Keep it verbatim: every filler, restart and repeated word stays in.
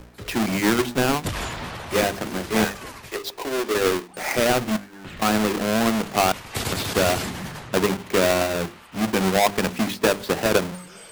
two years now. Yeah, something like that. It's cool to have you finally on the podcast. Uh, I think uh, you've been walking a few steps ahead of me.